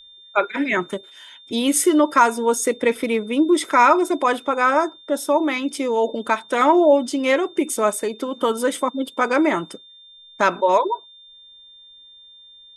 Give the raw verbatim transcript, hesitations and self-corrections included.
Pagamento. E se no caso você preferir vir buscar, você pode pagar pessoalmente, ou com cartão, ou dinheiro ou Pix. Eu aceito todas as formas de pagamento. Tá bom?